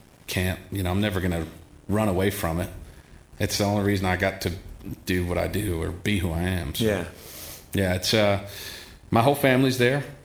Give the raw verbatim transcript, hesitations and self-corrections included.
can't, you know, I'm never going to run away from it. It's the only reason I got to do what I do or be who I am. So, yeah. Yeah, it's, uh, my whole family's there.